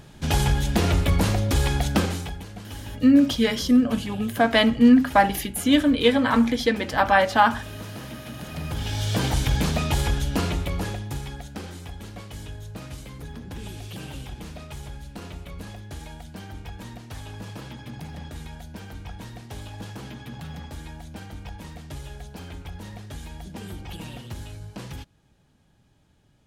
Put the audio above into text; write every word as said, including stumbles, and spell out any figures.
In Kirchen und Jugendverbänden qualifizieren ehrenamtliche Mitarbeiter